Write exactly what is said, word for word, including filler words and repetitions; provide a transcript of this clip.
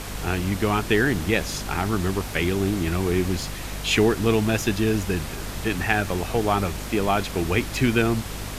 Uh, you go out there and yes, I remember failing, you know, it was short little messages that didn't have a whole lot of theological weight to them.